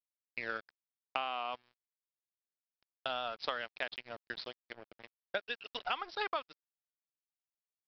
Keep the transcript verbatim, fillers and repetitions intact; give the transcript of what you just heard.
here. Um, uh, sorry, I'm catching up here so I can get with me. I'm excited about this.